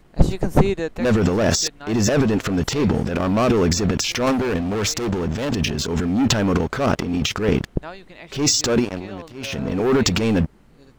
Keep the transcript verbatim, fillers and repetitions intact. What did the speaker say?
As you can see, the Nevertheless, it is evident from the table that our model exhibits stronger and more stable advantages over multimodal C O T in each grade. Now you can case study and limitation in order to gain a